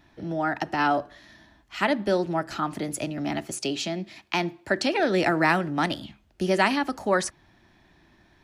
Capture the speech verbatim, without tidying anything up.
more about how to build more confidence in your manifestation, and particularly around money, because I have a course